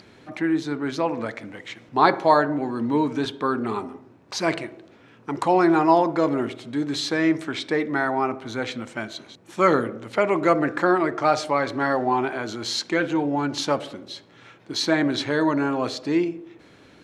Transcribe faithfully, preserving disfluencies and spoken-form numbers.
Opportunities as a result of that conviction. My pardon will remove this burden on them. Second, I'm calling on all governors to do the same for state marijuana possession offenses. Third, the federal government currently classifies marijuana as a Schedule one substance, the same as heroin and L S D,